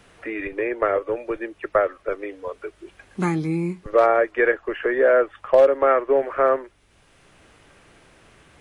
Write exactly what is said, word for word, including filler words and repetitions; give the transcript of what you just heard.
دیرینه مردم بودیم که بر زمین مانده بود. بله. و گره‌گشایی از کار مردم هم